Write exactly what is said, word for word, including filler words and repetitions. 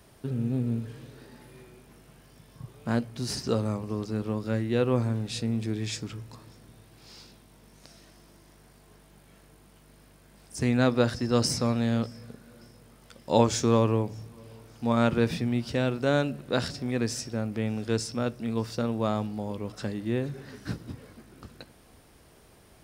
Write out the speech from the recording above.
من دوست دارم روز رقیه رو همیشه اینجوری شروع کنم. زینب وقتی داستان عاشورا رو معرفی میکردن، وقتی میرسیدن به این قسمت میگفتن و اما رقیه